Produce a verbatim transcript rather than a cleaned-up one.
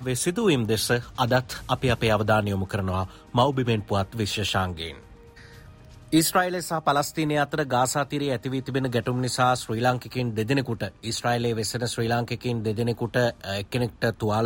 වේ සිදුවීම් දෙස අදත් අපි අපේ අවධානය යොමු කරනවා මව්බිමෙන් පුවත් විශේෂාංගයෙන්. ඊශ්‍රායලය සහ පලස්තීනය අතර ගාසා තීරයේ ඇති වී තිබෙන ගැටුම් නිසා ශ්‍රී ලාංකිකයින් දෙදෙනෙකුට ඊශ්‍රායලයේ වෙසෙන ශ්‍රී ලාංකිකයින් දෙදෙනෙකුට එක්කෙනෙක්ට තුවාල